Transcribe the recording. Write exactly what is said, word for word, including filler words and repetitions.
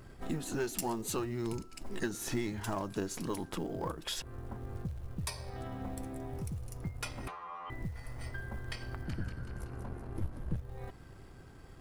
use this one so you can see how this little tool works.